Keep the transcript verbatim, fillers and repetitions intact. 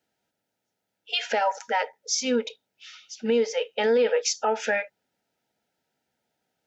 He felt that Seuss's music and lyrics offered